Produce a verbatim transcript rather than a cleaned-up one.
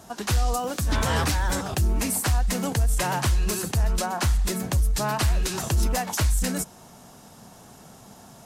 The girl all the time. East side to the west side. With a bad vibe, it's no surprise. She got tricks in the